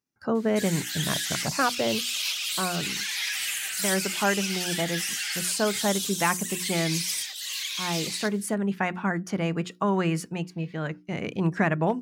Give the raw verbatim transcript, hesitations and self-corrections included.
COVID, and, and that's not what happened. Um, there's a part of me that is just so excited to be back at the gym. I started seventy-five hard today, which always makes me feel like, uh, incredible.